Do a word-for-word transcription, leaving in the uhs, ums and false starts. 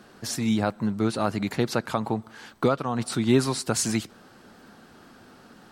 sie hat eine bösartige Krebserkrankung, gehört auch nicht zu Jesus, dass sie sich